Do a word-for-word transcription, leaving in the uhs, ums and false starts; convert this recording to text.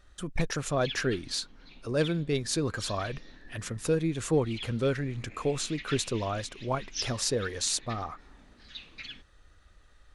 These were petrified trees, eleven being silicified, and from thirty to forty converted into coarsely crystallized white calcareous spar.